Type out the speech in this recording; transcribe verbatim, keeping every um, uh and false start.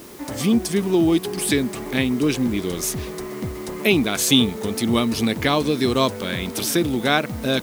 vinte vírgula oito por cento em dois mil e doze. Ainda assim, continuamos na cauda da Europa. Em terceiro lugar, a